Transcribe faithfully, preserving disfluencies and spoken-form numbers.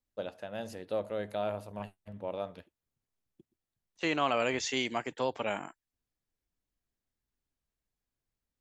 de las tendencias y todo, creo que cada vez va a ser más importante. Sí, no, la verdad que sí, más que todo para,